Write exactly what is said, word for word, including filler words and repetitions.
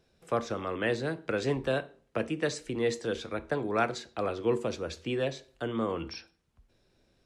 Força malmesa, presenta petites finestres rectangulars a les golfes bastides en maons.